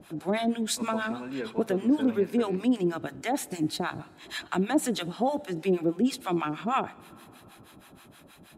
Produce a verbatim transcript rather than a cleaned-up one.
A brand new smile with a newly revealed meaning of a destined child. A message of hope is being released from my heart.